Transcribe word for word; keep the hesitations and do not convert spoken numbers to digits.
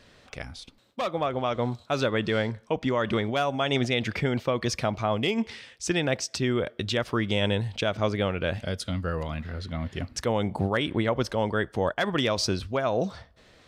Cast. Welcome, welcome, welcome. How's everybody doing? Hope you are doing well. My name is Andrew Kuhn, Focus Compounding, sitting next to Jeffrey Gannon. Jeff, how's it going today? It's going very well, Andrew. How's it going with you? It's going great. We hope it's going great for everybody else as well.